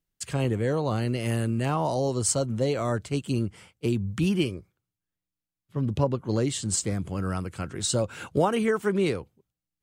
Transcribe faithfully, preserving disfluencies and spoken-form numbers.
kind of airline, and now all of a sudden they are taking a beating from the public relations standpoint around the country. So want to hear from you.